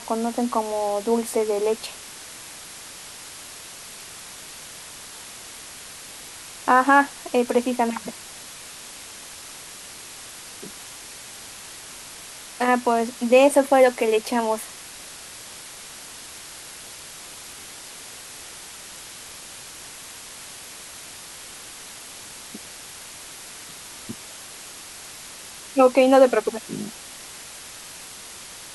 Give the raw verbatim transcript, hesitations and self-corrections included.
conocen como dulce de leche. Ajá, eh, precisamente. Ah, pues de eso fue lo que le echamos. Ok, no te preocupes.